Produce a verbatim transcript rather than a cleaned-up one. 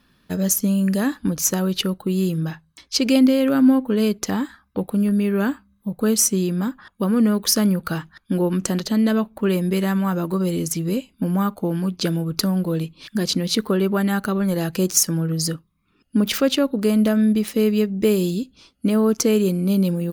abasinga mu kisaawe ky'okuyimba. Kigendererwamu okuleeta okunyumirwa, okwesiima wamu n'okusanyuka ng'Omutanda tannaba kukulemberamu abagoberezi be mu mwaka omujja mu butongole, nga kino kikolebwa n'akabonero ak'ekisumuluzo. Mu kifo ky'okugenda mu bifo eby'ebbeeyi ne wooteeri ennene mu